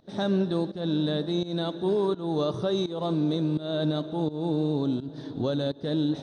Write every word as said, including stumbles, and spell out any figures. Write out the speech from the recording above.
حمدك الذي نقول وخيرا مما نقول ولك الحمد